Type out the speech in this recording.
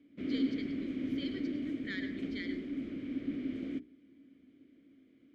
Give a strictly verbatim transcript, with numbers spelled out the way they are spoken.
జై చంద్రు సేవ చేయడం ప్రారంభించారు.